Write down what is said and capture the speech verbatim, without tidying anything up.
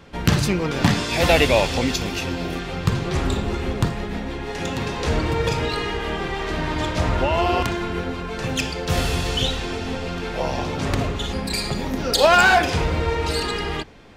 그 친구는 팔다리가 거미처럼 길고. 와. 와. 와.